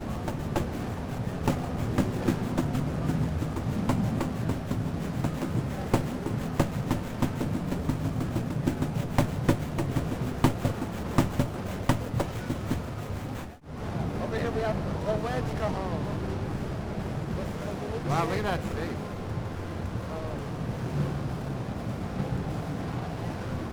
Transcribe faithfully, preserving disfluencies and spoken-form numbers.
Wow, look at that state.